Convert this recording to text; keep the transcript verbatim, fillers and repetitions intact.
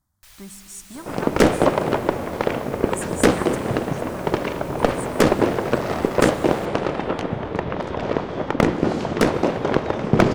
То есть спел нам разъяснять